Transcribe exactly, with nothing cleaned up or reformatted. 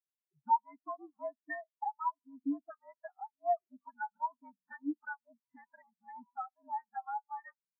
जो ऐश्वरी गेट से एमआईडीसी समेत अन्य उपनगरों के कई प्रमुख क्षेत्र इसमें शामिल है। जहां पर